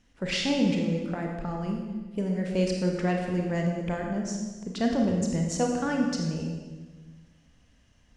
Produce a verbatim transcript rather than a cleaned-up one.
"For shame, Julie!" cried Polly, feeling her face grow dreadfully red in the darkness. "The gentleman's been so kind to me."